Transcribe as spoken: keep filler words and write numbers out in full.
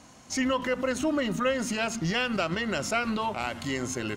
sino que presume influencias y anda amenazando a quien se le